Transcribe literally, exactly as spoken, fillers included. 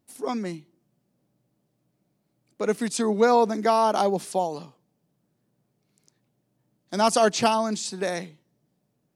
from me. But if it's your will, then God, I will follow. And that's our challenge today.